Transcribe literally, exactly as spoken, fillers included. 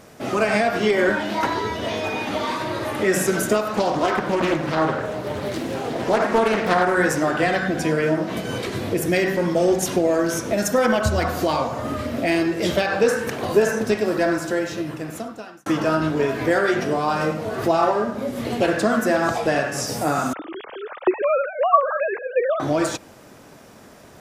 What I have here is some stuff called lycopodium powder. Lycopodium powder is an organic material. It's made from mold spores, and it's very much like flour. And in fact, this, this particular demonstration can sometimes be done with very dry flour, but it turns out that um, moisture